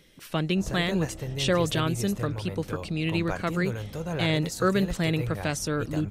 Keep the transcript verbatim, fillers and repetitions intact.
funding plan with Cheryl Johnson from People for Community Recovery and urban planning professor Lou